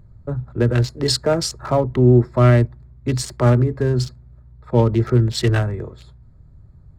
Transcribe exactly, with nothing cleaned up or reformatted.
Let us discuss how to find its parameters for different scenarios.